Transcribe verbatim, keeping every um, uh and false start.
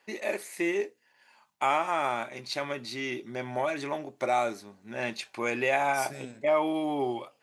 é ser a, a gente chama de memória de longo prazo, né? Tipo, ele é, a- ele Sim. é o,